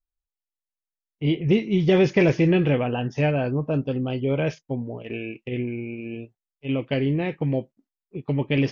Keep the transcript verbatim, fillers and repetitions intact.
Y, di- y ya ves que las tienen rebalanceadas, ¿no? Tanto el Mayoras como el, el, el Ocarina, como, como que les